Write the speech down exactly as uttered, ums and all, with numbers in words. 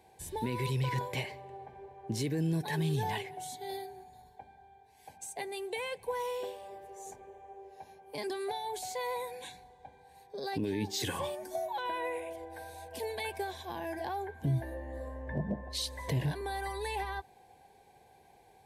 巡り巡って自分のためになる。無一郎、知ってる？